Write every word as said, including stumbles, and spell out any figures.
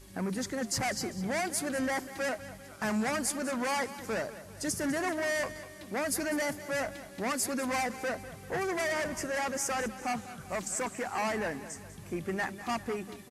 And we're just going to touch it once with the left foot and once with the right foot. Just a little walk, once with the left foot, once with the right foot, all the way over to the other side of, of Socket Island, keeping that puppy